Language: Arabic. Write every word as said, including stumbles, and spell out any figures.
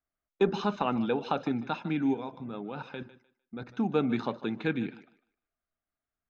ابحث عن لوحة تحمل رقم واحد مكتوبا بخط كبير.